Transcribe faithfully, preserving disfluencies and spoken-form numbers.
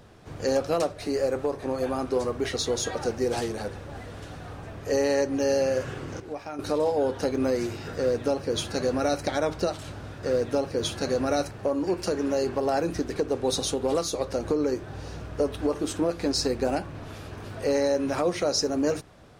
qalabkii airportkuna imaan doona bisha soo socota hadii la yiraahdo een waxaan kale oo tagnay dalka isu tagay Imaaraadka Carabta dalka isu tagay Imaaraadka oo u tagnay ballaarintii dekada Boosaasood oo la socotaan kullay dad warku isku ma keenseegana een hawshaasina meel